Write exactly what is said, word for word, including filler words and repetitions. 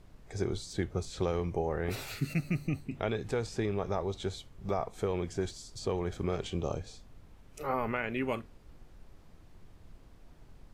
because it was super slow and boring. And it does seem like that was just, that film exists solely for merchandise. Oh man, you want